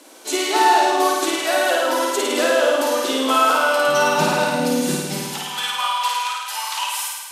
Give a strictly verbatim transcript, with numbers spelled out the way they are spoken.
Te amo, te amo, te amo demais.